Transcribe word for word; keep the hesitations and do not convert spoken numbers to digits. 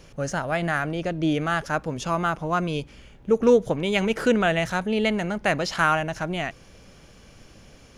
โหยสระว่ายน้ำนี่ก็ดีมากครับผมชอบมากเพราะว่ามีลูกๆผมนี่ยังไม่ขึ้นมาเลยครับนี่เล่นกันตั้งแต่เมื่อเช้าแล้วนะครับเนี่ย